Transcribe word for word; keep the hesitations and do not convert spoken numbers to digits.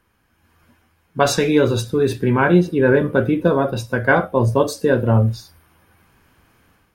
Va seguir els estudis primaris i de ben petita va destacar pels dots teatrals.